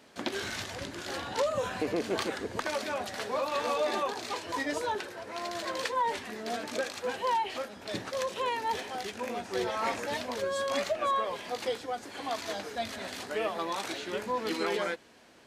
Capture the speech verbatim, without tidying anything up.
Go, go. Whoa, whoa, whoa. See this? Okay. Okay, man. Keep moving, please. Let's go. Okay, she wants to come up, man. Thank you. Ready to come off? You sure? Keep moving, please.